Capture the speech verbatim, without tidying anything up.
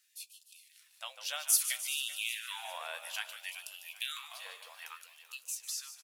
Donc, genre, difficulté, bon, euh, des gens qui ont déjà des gangs, qui ont des rencontres, c'est ça.